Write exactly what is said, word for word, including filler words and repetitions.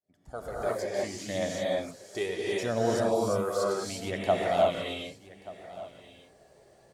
perfect execution and did journalism first, media company.